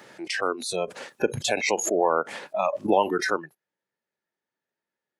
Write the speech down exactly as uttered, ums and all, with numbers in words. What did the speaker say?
in terms of the potential for uh, longer term